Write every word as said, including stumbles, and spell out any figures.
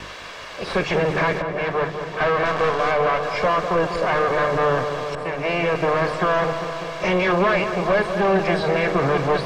Such an impact on me, but I remember Lilac Chocolates, I remember Sevilla, the restaurant, and you're right, the West Village's neighborhood was